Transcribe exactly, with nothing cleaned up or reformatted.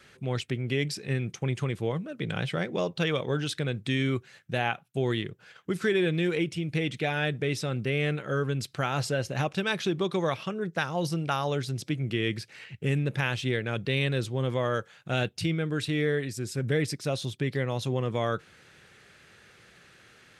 more speaking gigs in twenty twenty-four? That'd be nice, right? Well, I'll tell you what, we're just going to do that for you. We've created a new eighteen page guide based on Dan Irvin's process that helped him actually book over one hundred thousand dollars in speaking gigs in the past year. Now, Dan is one of our uh, team members here. He's a very successful speaker and also one of our